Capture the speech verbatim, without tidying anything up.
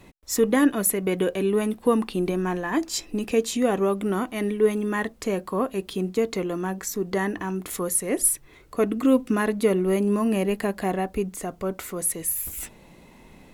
Sudan osebedo e lweny kuom kinde malach nikech ywaruokno en lweny mar teko e kind jotelo mag Sudan Armed Forces kod grup mar jolweny mong'ere kaka Rapid Support Forces.